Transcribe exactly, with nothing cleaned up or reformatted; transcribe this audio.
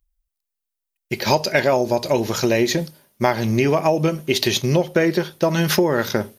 Ik had er al wat over gelezen, maar hun nieuwe album is dus nog beter dan hun vorige.